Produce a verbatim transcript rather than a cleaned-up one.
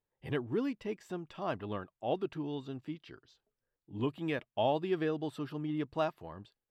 and it really takes some time to learn all the tools and features. Looking at all the available social media platforms